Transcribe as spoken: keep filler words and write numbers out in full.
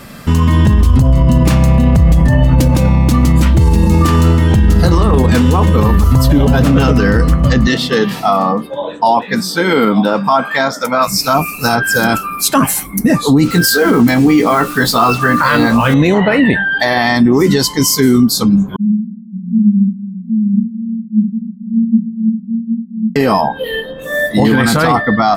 Hello and welcome to another edition of All Consumed, a podcast about stuff that uh, stuff yes. we consume. And we are Chris Osborne and, and I'm Neil Bailey, and we just consumed some. Neil, you want to talk about